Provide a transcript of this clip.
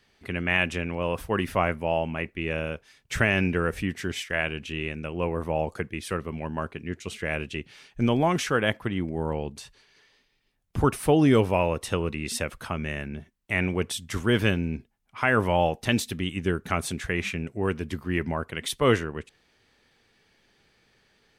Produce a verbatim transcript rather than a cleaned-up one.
You can imagine, well, a forty-five vol might be a trend or a future strategy, and the lower vol could be sort of a more market neutral strategy. In the long short equity world, portfolio volatilities have come in, and what's driven higher vol tends to be either concentration or the degree of market exposure, which